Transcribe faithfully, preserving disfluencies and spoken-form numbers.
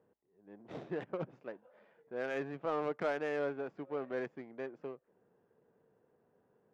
And then I was like, then I was in front of a crowd, and then it was uh, super embarrassing. Then so